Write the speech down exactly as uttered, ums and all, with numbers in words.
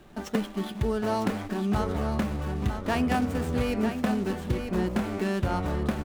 Hast richtig Urlaub gemacht, dein ganzes Leben von Betrieb mitgedacht.